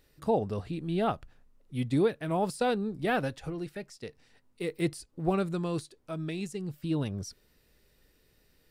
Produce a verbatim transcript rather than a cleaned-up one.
cold, they'll heat me up. You do it, and all of a sudden, yeah, that totally fixed it. it. It's one of the most amazing feelings